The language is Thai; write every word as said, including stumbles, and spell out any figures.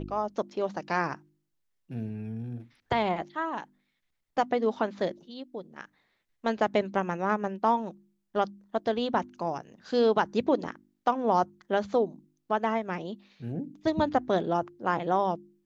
ก็จบที่โอซาก้าอืมแต่ถ้าจะไปดูคอนเสิร์ตที่ญี่ปุ่นอ่ะมันจะเป็นประมาณว่ามันต้องลอตลอตเตอรี่บัตรก่อนคือบัตรญี่ปุ่นอ่ะต้องล็อตแล้วสุ่มว่าได้ไหมอืมซึ่งมันจะเปิดล็อตหลายรอบ